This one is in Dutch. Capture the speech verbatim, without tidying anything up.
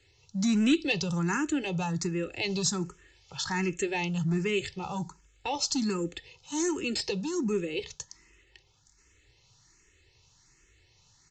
die niet met de rollator naar buiten wil en dus ook waarschijnlijk te weinig beweegt, maar ook als die loopt heel instabiel beweegt,